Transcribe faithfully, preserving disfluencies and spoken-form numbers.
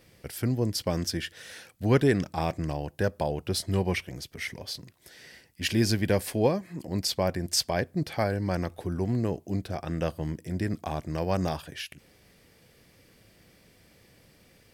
neunzehnhundertfünfundzwanzig wurde in Adenau der Bau des Nürburgrings beschlossen. Ich lese wieder vor, und zwar den zweiten Teil meiner Kolumne unter anderem in den Adenauer Nachrichten.